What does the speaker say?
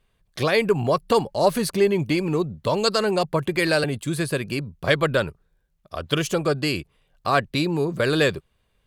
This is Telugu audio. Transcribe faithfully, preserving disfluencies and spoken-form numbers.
క్లయింట్ మొత్తం ఆఫీస్ క్లీనింగ్ టీంను దొంగతనంగా పట్టుకెళ్ళాలని చూసేసరికి భయపడ్డాను. అదృష్టం కొద్దీ, ఆ టీం వెళ్ళలేదు.